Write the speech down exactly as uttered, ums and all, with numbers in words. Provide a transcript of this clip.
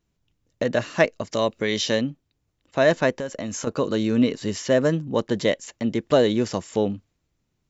At the height of the operation, firefighters encircled the units with seven water jets and deployed the use of foam.